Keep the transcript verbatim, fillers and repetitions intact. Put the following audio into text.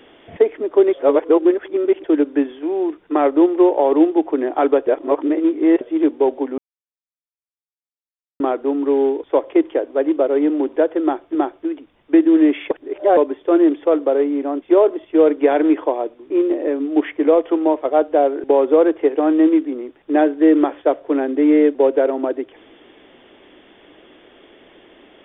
فکر میکنه که وقتی بنفیم به طور به زور مردم رو آروم بکنه. البته مخمنی زیر با گلوله مردم رو ساکت کرد، ولی برای مدت محدودی بدون شک تابستان امسال برای ایران بسیار بسیار گرمی خواهد بود. این مشکلات رو ما فقط در بازار تهران نمیبینیم، نزد مصرف کننده با درآمد